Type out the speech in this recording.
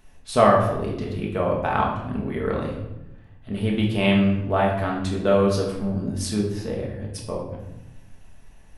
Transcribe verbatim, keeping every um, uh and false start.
Sorrowfully did he go about, and wearily, and he became like unto those of whom the soothsayer had spoken.